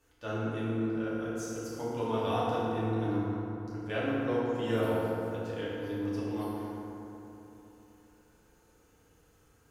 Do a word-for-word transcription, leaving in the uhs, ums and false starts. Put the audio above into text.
dann in äh, als als Konglomerat dann in einem Werbeblock, wie er auf R T L gesehen, was auch immer